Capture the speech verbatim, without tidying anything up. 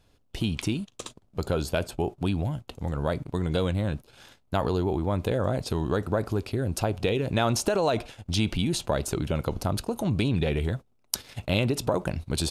P T, because that's what we want. We're gonna write, we're gonna go in here and not really what we want there, right? So right, right click here and type data. Now, instead of like G P U sprites that we've done a couple times, click on beam data here, and it's broken, which is